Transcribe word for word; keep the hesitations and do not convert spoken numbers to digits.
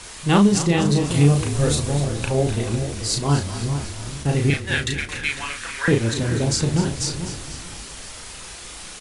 Now this damsel came up to Percival and told him, smiling, that if he lived, he would be one of the bravest and best of knights.